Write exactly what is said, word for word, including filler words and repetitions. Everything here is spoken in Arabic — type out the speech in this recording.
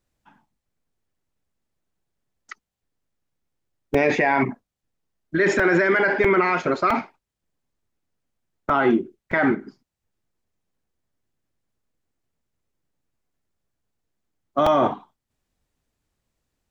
ماشي يا عم. لسه انا زي ما انا اتنين من عشرة صح؟ طيب كمل. اه.